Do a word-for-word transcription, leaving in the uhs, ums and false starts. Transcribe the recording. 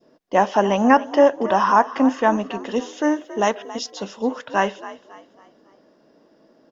Der verlängerte oder hakenförmige Griffel bleibt bis zur Fruchtreife.